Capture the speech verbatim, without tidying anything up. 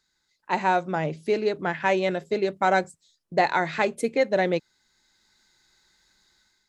I have my affiliate, my high-end affiliate products that are high ticket that I make